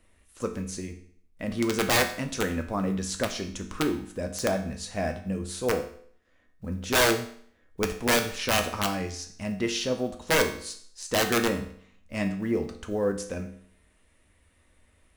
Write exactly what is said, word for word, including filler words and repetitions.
flippancy, and he was about entering upon a discussion to prove that sadness had no soul, when Joe, with bloodshot eyes and disheveled clothes, staggered in and reeled towards them.